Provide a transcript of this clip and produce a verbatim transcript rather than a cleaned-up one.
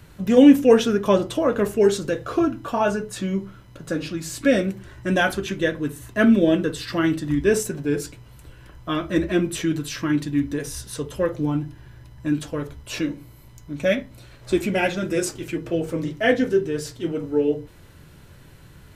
The only forces that cause a torque are forces that could cause it to potentially spin, and that's what you get with M one that's trying to do this to the disk, uh, and M two that's trying to do this. So torque one and torque two. Okay? So if you imagine a disk, if you pull from the edge of the disk, it would roll